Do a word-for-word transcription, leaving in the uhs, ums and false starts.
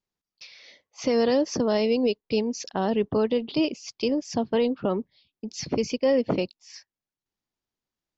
Several surviving victims are reportedly still suffering from its physical effects.